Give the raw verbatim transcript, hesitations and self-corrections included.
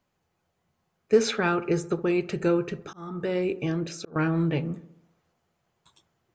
This route is the way to go to Palm Bay and surrounding.